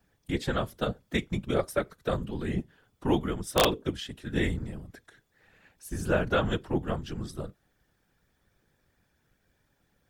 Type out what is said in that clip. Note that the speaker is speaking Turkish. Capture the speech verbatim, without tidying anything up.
Geçen hafta teknik bir aksaklıktan dolayı programı sağlıklı bir şekilde yayınlayamadık. Sizlerden ve programcımızdan